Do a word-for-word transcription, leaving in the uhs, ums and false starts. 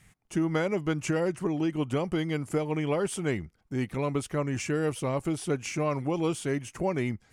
Two men have been charged with illegal dumping and felony larceny. The Columbus County Sheriff's Office said Sean Willis, age twenty,